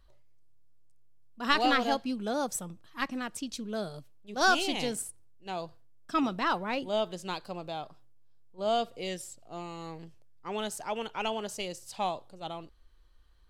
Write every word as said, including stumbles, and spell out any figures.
But how what can I help I... you love some? How can I teach you love? You love can. should just no come about, right? Love does not come about. Love is um. I want to. I want. I don't want to say it's taught because I don't.